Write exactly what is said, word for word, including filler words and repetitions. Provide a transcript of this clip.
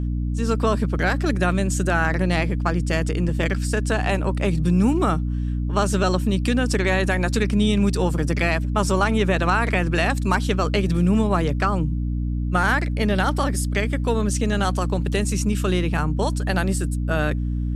Het is ook wel gebruikelijk dat mensen daar hun eigen kwaliteiten in de verf zetten en ook echt benoemen wat ze wel of niet kunnen, terwijl je daar natuurlijk niet in moet overdrijven. Maar zolang je bij de waarheid blijft, mag je wel echt benoemen wat je kan. Maar in een aantal gesprekken komen misschien een aantal competenties niet volledig aan bod. En dan is het uh,